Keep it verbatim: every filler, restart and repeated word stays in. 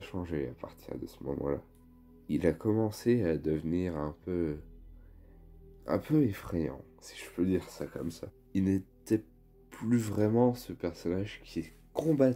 changé à partir de ce moment-là. Il a commencé à devenir un peu... un peu effrayant, si je peux dire ça comme ça. Il n'était plus vraiment ce personnage qui combattait